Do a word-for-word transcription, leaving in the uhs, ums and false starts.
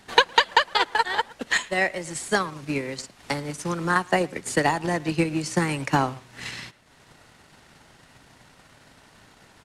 There is a song of yours, and it's one of my favorites that I'd love to hear you sing called